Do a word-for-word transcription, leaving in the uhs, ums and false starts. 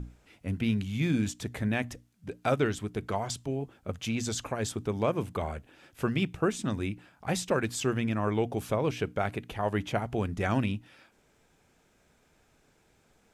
and being used to connect others with the gospel of Jesus Christ, with the love of God. For me personally, I started serving in our local fellowship back at Calvary Chapel in Downey